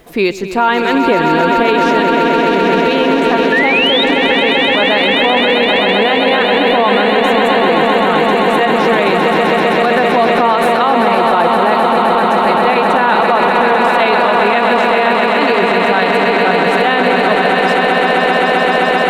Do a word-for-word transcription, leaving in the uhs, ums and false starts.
Future time and given location. Beings have attempted to predict whether informally or millennia informally since at least the nineteenth century. Whether forecasts are made by collecting quantitative data about the current state of the atmosphere and using scientific understanding of it.